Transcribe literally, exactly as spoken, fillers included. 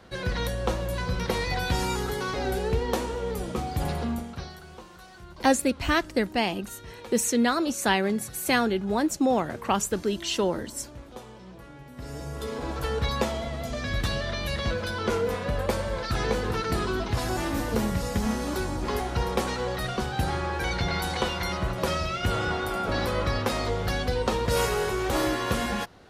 As they packed their bags, the tsunami sirens sounded once more across the bleak shores.